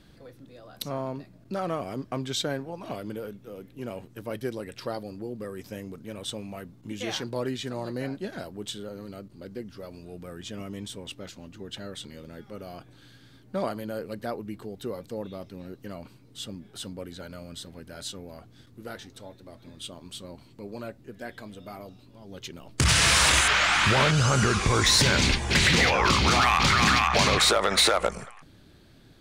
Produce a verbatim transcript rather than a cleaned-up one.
away from V L S? Um, no, no. I'm I'm just saying. Well, no. I mean, uh, uh, you know, if I did like a Traveling Wilbury thing with you know some of my musician yeah. buddies, you know Something what I mean? Like yeah. Which is I mean I, I dig Traveling Wilburys. You know what I mean? Saw a special on George Harrison the other night, but uh, no, I mean uh, like that would be cool too. I've thought about doing it. You know, some some buddies I know and stuff like that. So uh, we've actually talked about doing something. So, but when I, if that comes about, I'll I'll let you know. One hundred percent pure rock. one oh seven point seven.